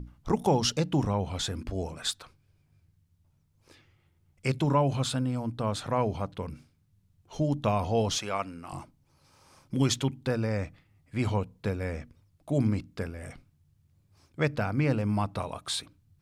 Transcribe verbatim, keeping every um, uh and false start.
Rukous Etu Rauhasen puolesta. Etu Rauhaseni on taas rauhaton, huutaa Hoosiannaa, muistuttelee, vihottelee, kummittelee, vetää mielen matalaksi,